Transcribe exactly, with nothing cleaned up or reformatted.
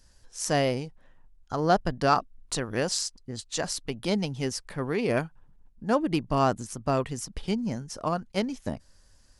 Say, a lepidopterist is just beginning his career. Nobody bothers about his opinions on anything.